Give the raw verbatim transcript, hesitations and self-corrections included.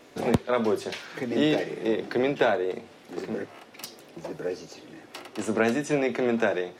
работе. Комментарии. И, и комментарии. Изобразительные. Изобразительные комментарии.